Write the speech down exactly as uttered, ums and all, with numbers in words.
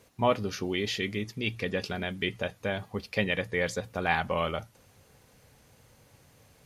Mardosó éhségét még kegyetlenebbé tette, hogy kenyeret érzett a lába alatt.